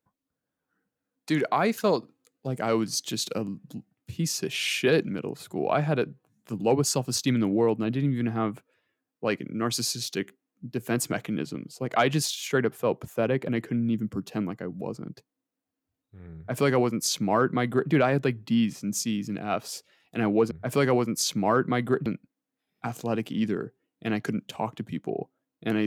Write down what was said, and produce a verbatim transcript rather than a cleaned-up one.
Dude, I felt like I was just a piece of shit in middle school. I had a, the lowest self-esteem in the world, and I didn't even have like narcissistic defense mechanisms. Like I just straight up felt pathetic, and I couldn't even pretend like I wasn't. Mm. I feel like I wasn't smart. My gra- dude, I had like D's and C's and F's, and I wasn't. I feel like I wasn't smart. My grade wasn't athletic either, and I couldn't talk to people. And I